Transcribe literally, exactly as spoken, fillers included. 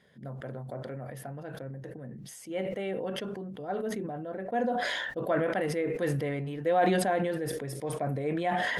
no, perdón, cuatro no, estamos actualmente como en siete, ocho punto algo, si mal no recuerdo, lo cual me parece pues de venir de varios años después post pandemia